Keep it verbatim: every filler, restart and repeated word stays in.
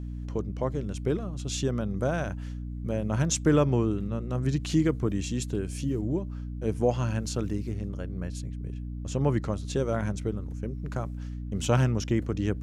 på den pågældende spiller, og så siger man, hvad, hvad når han spiller mod, når, når vi kigger på de sidste fire uger, øh, hvor har han så ligget hen rent matchningsmæssigt? Og så må vi konstatere, at hver gang han spiller nu femten kamp, jamen så er han måske på de her